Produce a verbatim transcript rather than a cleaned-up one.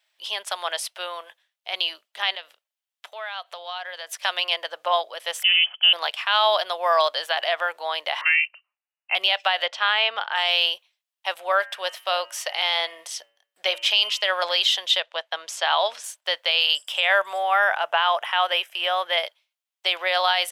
hand someone a spoon, and you kind of pour out the water that's coming into the boat with this spoon. Like, how in the world is that ever going to happen? And yet by the time I have worked with folks and they've changed their relationship with themselves, that they care more about how they feel, that they realize